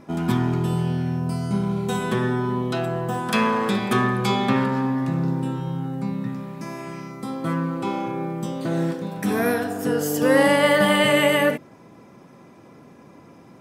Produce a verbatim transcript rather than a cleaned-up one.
Cut the thread.